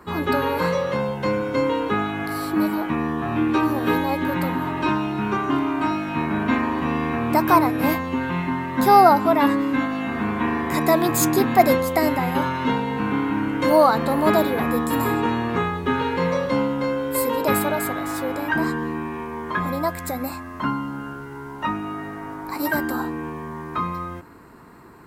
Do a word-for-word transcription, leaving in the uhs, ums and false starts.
本当は君がもういないことも。だからね、今日はほら片道切符で来たんだよ。もう後戻りはできない。次でそろそろ終電だ。降りなくちゃね。ありがとう。